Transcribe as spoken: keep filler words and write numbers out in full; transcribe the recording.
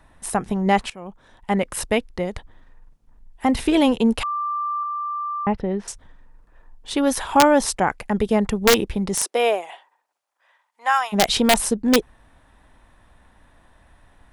something natural and expected, and feeling in matters, she was horror-struck and began to weep in despair, knowing that she must submit